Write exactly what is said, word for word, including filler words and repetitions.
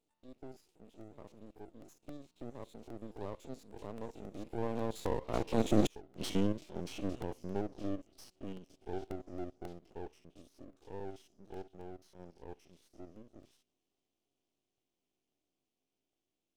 She has some pretty glasses, but I'm not in the beat right now, so I can't use machines, and she has no good speed or overloading options for cars, God modes, and options for vehicles.